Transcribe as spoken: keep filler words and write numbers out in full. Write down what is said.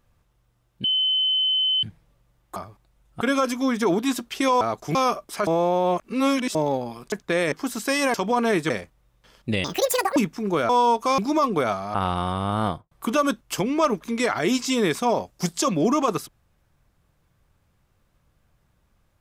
아. 그래가지고 이제 오디스피어 궁화 사전을 어, 할 때 푸스 세일할 저번에 이제 네. 그림체가 너무 이쁜 거야. 어가 궁금한 거야. 아. 그 다음에 정말 웃긴 게 아이지엔에서 구 점 오를 받았어.